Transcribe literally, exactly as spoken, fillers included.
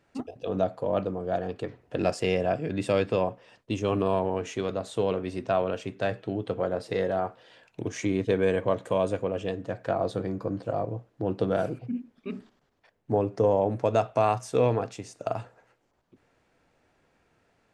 si mettono d'accordo, magari anche per la sera. Io di solito di giorno uscivo da solo, visitavo la città e tutto, poi la sera uscite, bere qualcosa con la gente a caso che incontravo. Molto bello. Molto un po' da pazzo, ma ci sta.